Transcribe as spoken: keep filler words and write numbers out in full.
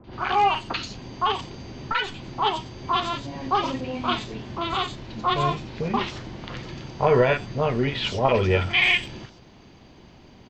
Okay, please. I'll rat, not re-swaddle you.